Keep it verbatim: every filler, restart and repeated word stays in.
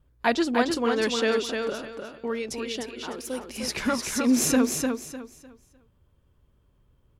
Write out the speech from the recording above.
I just went I just to one went of their shows, shows the, the, the orientation. orientation. I was like, these girls seem so, so, so, so.